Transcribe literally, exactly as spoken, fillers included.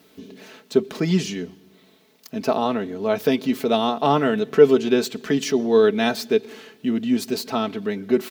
to please you and to honor you. Lord, I thank you for the honor and the privilege it is to preach your word, and ask that you would use this time to bring good